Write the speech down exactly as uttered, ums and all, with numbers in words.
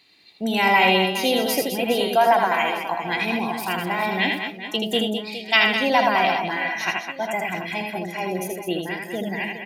มีอะไรที่รู้สึกไม่ดีก็ระบายออกมาให้หมอฟังได้นะจริงๆการที่ระบายออกมาค่ะก็จะทำให้คนไข้รู้สึกดีมากขึ้นนะ